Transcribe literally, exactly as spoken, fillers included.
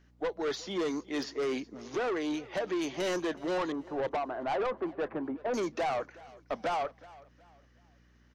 what we're seeing is a very heavy-handed warning to Obama. And I don't think there can be any doubt about